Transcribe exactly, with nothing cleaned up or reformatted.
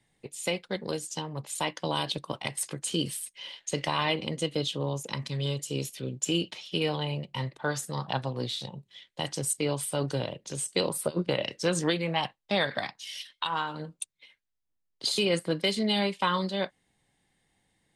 It's sacred wisdom with psychological expertise to guide individuals and communities through deep healing and personal evolution. That just feels so good. Just feels so good. Just reading that paragraph. Um, she is the visionary founder